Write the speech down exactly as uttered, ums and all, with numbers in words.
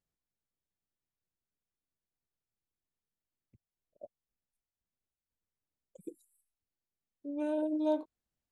Bella